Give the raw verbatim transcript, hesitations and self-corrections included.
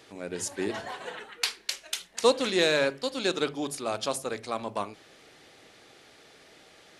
Nu mai respir. Totul e, totul e drăguț la această reclamă bancă.